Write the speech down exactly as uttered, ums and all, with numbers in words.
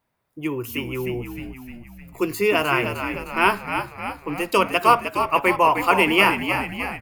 อยู่ ซี ยู คุณชื่ออะไรฮะผมจะจดแล้วก็เอาไปบอกเขาเดี๋ยวนี้